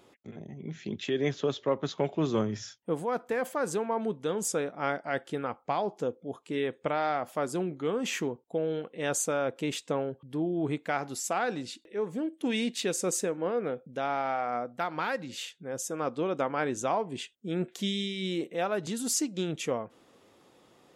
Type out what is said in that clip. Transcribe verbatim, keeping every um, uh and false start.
Enfim, tirem suas próprias conclusões. Eu vou até fazer uma mudança a, aqui na pauta, porque para fazer um gancho com essa questão do Ricardo Salles, eu vi um tweet essa semana da Damares, né, senadora Damares Alves, em que ela diz o seguinte, ó: